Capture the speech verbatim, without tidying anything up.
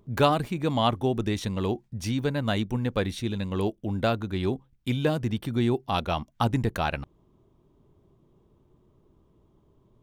ഗാർഹിക മാർഗ്ഗോപദേശങ്ങളോ ജീവന നൈപുണ്യ പരിശീലനങ്ങളോ ഉണ്ടാകുകയോ ഇല്ലാതിരിക്കുകയോ ആകാം അതിന്റെ കാരണം